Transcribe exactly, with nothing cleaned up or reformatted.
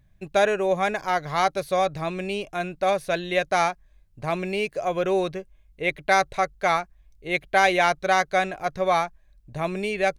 अन्तररोहण आघातसँ धमनी अन्तःशल्यता, धमनीक अवरोध, एकटा थक्का, एकटा यात्रा कण अथवा धमनी रक्त